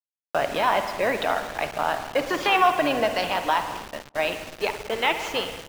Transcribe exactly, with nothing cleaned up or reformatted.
But yeah, it's very dark, I thought. It's the same opening that they had last season, right? Yeah, the next scene.